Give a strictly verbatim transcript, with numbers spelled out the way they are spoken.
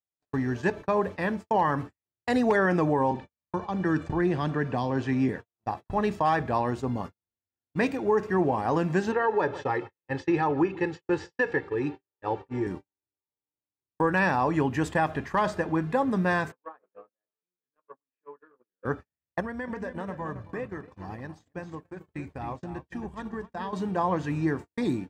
for your zip code and farm anywhere in the world for under three hundred dollars a year, about twenty-five dollars a month. Make it worth your while and visit our website and see how we can specifically help you. For now, you'll just have to trust that we've done the math right on the number we showed earlier, and remember that none of our bigger clients spend the fifty thousand to two hundred thousand dollars a year fee